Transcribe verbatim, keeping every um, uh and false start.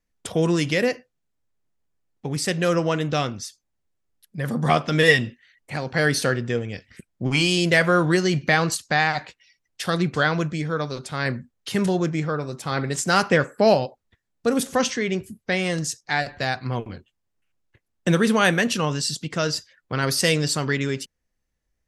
Totally get it. But we said no to one and dones. Never brought them in. Calipari started doing it. We never really bounced back. Charlie Brown would be hurt all the time. Kimball would be hurt all the time. And it's not their fault, but it was frustrating for fans at that moment. And the reason why I mention all this is because when I was saying this on Radio eighteen